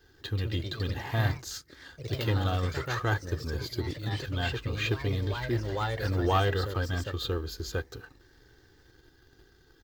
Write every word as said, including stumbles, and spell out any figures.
opportunity to enhance the Cayman Islands' attractiveness to the international shipping industry and wider financial services sector.